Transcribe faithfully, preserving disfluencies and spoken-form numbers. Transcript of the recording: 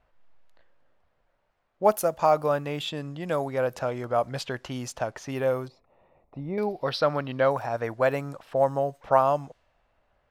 What's up, Hogla Nation? You know we gotta tell you about Mister T's Tuxedos. Do you or someone you know have a wedding, formal, prom,